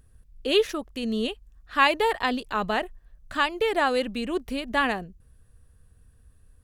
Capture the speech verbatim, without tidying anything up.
এই শক্তি নিয়ে হায়দার আলী আবার খান্ডে রাওয়ের বিরুদ্ধে দাঁড়ান।